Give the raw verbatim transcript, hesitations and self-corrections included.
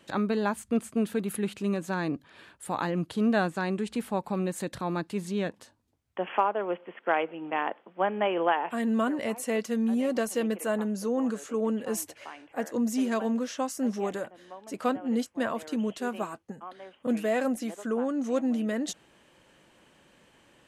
am belastendsten für die Flüchtlinge seien. Vor allem Kinder seien durch die Vorkommnisse traumatisiert. Ein Mann erzählte mir, dass er mit seinem Sohn geflohen ist, als um sie herum geschossen wurde. Sie konnten nicht mehr auf die Mutter warten. Und während sie flohen, wurden die Menschen